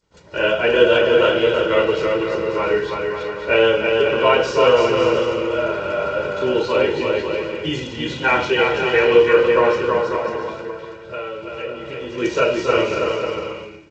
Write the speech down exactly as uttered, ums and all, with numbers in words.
Uh, I know that I know that yes, regardless of other providers, and it provides some uh, tools like, like, like easy to use caching and failover across the process, um, and you can easily set some.